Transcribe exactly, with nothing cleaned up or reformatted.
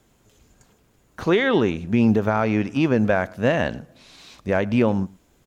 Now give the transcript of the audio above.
clearly being devalued even back then. The ideal